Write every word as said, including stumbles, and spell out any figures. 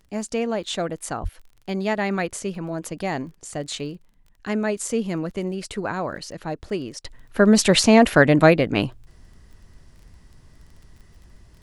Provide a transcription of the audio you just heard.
as daylight showed itself. "And yet I might see him once again," said she. "I might see him within these two hours, if I pleased, for Mister Sandford invited me."